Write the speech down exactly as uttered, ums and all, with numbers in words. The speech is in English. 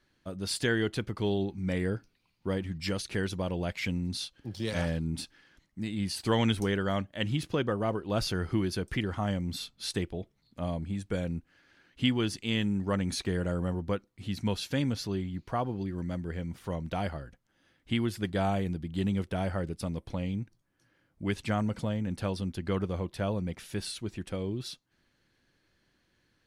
uh, the stereotypical mayor, right, who just cares about elections. Yeah. And he's throwing his weight around. And he's played by Robert Lesser, who is a Peter Hyams staple. Um, he's been, he was in Running Scared, I remember, but he's most famously, you probably remember him from Die Hard. He was the guy in the beginning of Die Hard that's on the plane with John McClane and tells him to go to the hotel and make fists with your toes.